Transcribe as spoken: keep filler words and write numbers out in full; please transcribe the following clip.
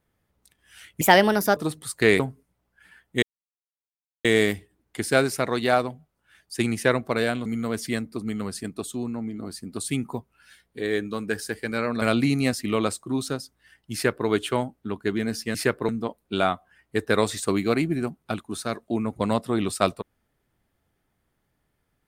Y sabemos nosotros pues, que, eh, eh, que se ha desarrollado, se iniciaron por allá en los mil novecientos, mil novecientos uno, mil novecientos cinco, eh, en donde se generaron las líneas y luego las cruzas, y se aprovechó lo que viene siendo se aprovechó la heterosis o vigor híbrido al cruzar uno con otro y los saltos.